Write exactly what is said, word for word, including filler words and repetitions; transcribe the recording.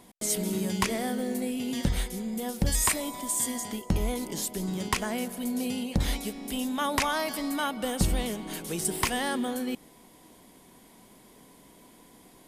You'll never leave, you never say this is the end. You spend your life with me, you be my wife and my best friend, raise a family.